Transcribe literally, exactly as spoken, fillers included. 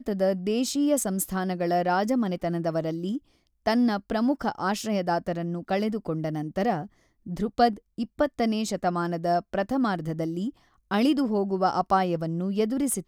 ಭಾರತದ ದೇಶೀಯ ಸಂಸ್ಥಾನಗಳ ರಾಜಮನೆತನದವರಲ್ಲಿ ತನ್ನ ಪ್ರಮುಖ ಆಶ್ರಯದಾತರನ್ನು ಕಳೆದುಕೊಂಡ ನಂತರ, ಧ್ರುಪದ್ ಇಪ್ಪತ್ತನೇ ಶತಮಾನದ ಪ್ರಥಮಾರ್ಧದಲ್ಲಿ ಅಳಿದುಹೋಗುವ ಅಪಾಯವನ್ನು ಎದುರಿಸಿದ.